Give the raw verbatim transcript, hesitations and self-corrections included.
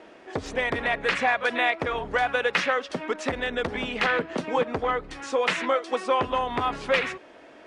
Standing at the tabernacle, rather the church, pretending to be hurt, wouldn't work, so a smirk was all on my face.